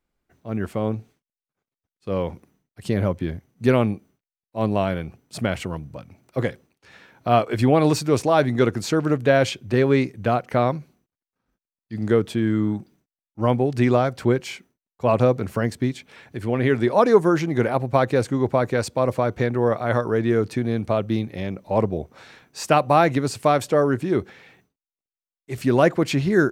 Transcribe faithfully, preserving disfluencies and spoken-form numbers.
on your phone. So I can't help you. Get on online and smash the Rumble button. Okay. Uh, if you want to listen to us live, you can go to conservative dash daily dot com. You can go to Rumble, D-Live, Twitch, CloudHub, and Frank Speech. If you want to hear the audio version, you go to Apple Podcasts, Google Podcasts, Spotify, Pandora, iHeartRadio, TuneIn, Podbean, and Audible. Stop by, give us a five-star review. If you like what you hear,